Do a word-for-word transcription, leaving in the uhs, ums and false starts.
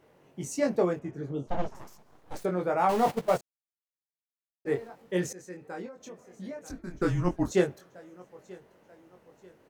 y ciento veintitrés mil pesos. Esto nos dará una ocupación del sesenta y ocho y el setenta y uno por ciento.